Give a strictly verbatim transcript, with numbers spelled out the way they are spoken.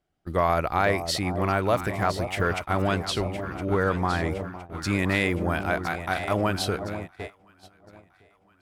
for God. I God, see, I, when I left the Catholic I, Church, I, I went to where my D N A went. I, I, I went to